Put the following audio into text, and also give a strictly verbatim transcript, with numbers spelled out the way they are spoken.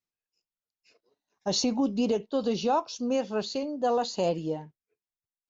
Ha sigut director de jocs més recent de la sèrie.